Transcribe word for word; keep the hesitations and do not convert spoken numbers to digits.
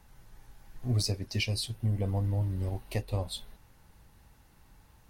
Vous avez déjà soutenu l'amendement numéro quatorze.